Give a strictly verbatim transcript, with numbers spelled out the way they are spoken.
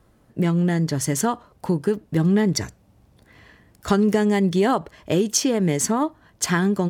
명란젓에서 고급 명란젓, 건강한 기업 에이치엠에서 장